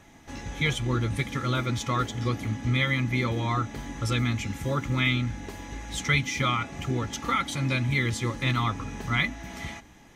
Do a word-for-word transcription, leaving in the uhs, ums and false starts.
Here's where the Victor eleven starts to go through Marion V O R, as I mentioned, Fort Wayne, straight shot towards Crux, and then here's your Ann Arbor, right?